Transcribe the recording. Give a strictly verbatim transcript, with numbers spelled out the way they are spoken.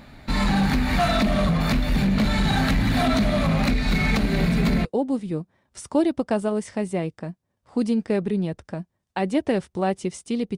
Обувью вскоре показалась хозяйка, худенькая брюнетка, одетая в платье в стиле